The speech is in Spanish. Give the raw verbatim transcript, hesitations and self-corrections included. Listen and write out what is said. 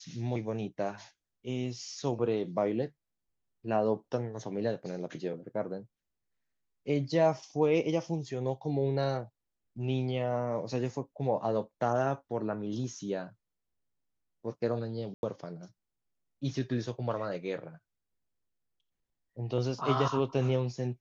muy bonita. Es sobre Violet. La adoptan una familia, le ponen el apellido Evergarden. Ella fue, ella funcionó como una niña, o sea, ella fue como adoptada por la milicia, porque era una niña huérfana, y se utilizó como arma de guerra. Entonces ella Ah, solo tenía un, sen-